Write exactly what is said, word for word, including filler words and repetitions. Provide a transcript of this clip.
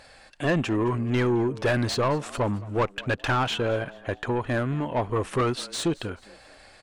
Andrew knew Denisov from what Natasha had told him of her first suitor.